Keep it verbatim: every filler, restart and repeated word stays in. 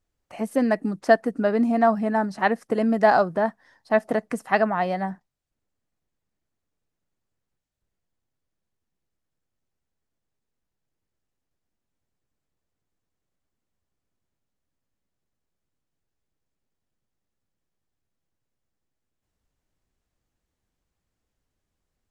تحس انك متشتت ما بين هنا وهنا، مش عارف تلم ده او ده، مش عارف تركز في حاجة معينة.